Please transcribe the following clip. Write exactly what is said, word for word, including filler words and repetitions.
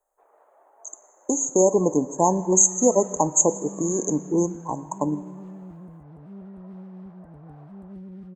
Ich werde mit dem Fernbus direkt am Z E B in Ulm ankommen.